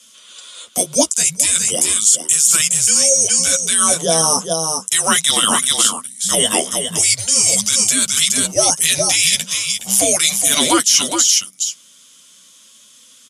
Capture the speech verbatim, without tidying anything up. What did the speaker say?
But what they did was, is they knew that there were irregularities going on. We knew that dead people were indeed voting in elections.